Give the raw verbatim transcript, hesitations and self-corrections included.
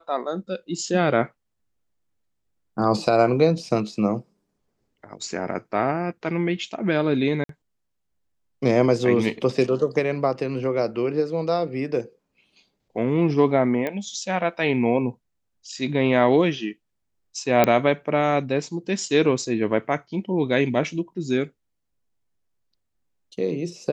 Atalanta e Ceará. Ah, o Ceará não ganha do Santos, não. Ah, o Ceará tá, tá no meio de tabela ali, né? É, mas Aí, os ne- torcedores estão querendo bater nos jogadores e eles vão dar a vida. com um jogo a menos, o Ceará tá em nono. Se ganhar hoje, o Ceará vai pra décimo terceiro, ou seja, vai pra quinto lugar embaixo do Cruzeiro. Que isso,